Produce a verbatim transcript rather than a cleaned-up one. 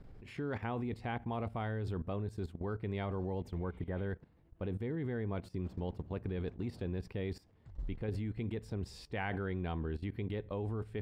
sure how the attack modifiers or bonuses work in the Outer Worlds and work together, but it very, very much seems multiplicative, at least in this case, because you can get some staggering numbers. You can get over